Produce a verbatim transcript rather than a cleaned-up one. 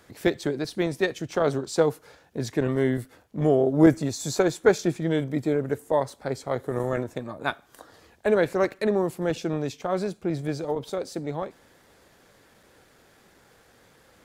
fit to it. This means the actual trouser itself is going to move more with you. So, so especially if you're going to be doing a bit of fast-paced hiking or anything like that. Anyway, if you'd like any more information on these trousers, please visit our website, Simply Hike.